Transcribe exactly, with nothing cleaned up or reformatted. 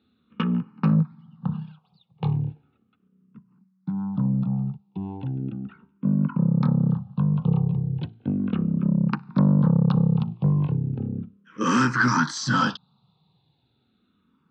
I've got such